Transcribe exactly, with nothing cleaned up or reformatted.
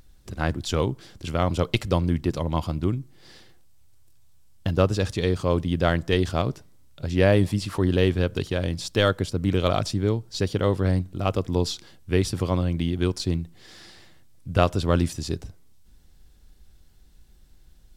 En hij doet zo. Dus waarom zou ik dan nu dit allemaal gaan doen? En dat is echt je ego die je daarin tegenhoudt. Als jij een visie voor je leven hebt dat jij een sterke, stabiele relatie wil, zet je er overheen, laat dat los, wees de verandering die je wilt zien. Dat is waar liefde zit.